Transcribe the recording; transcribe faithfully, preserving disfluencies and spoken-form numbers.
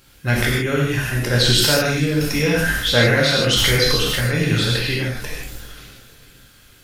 La criolla, entre asustada y divertida, se agarra a los crespos cabellos del gigante.